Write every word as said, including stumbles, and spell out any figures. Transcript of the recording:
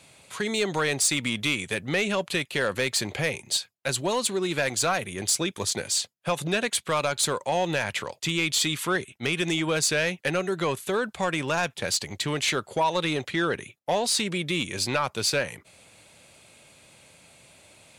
Premium brand C B D that may help take care of aches and pains, as well as relieve anxiety and sleeplessness. Healthnetics products are all natural, T H C-free, made in the U S A, and undergo third-party lab testing to ensure quality and purity. All C B D is not the same.